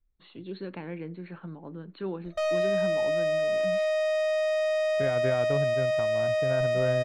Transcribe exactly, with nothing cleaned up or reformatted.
绪，就是感觉人就是很矛盾，就我是我就是很矛盾那种人。对啊对啊，都很正常嘛。现在很多人